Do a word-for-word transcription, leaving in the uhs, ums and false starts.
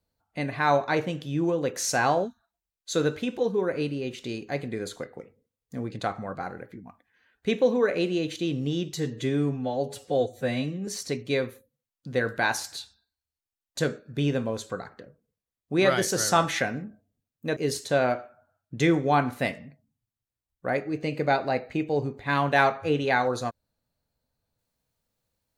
and how I think you will excel. So the people who are A D H D, I can do this quickly, and we can talk more about it if you want. People who are A D H D need to do multiple things to give their best, to be the most productive. We have right, this assumption right. that is to do one thing, right? We think about like people who pound out eighty hours on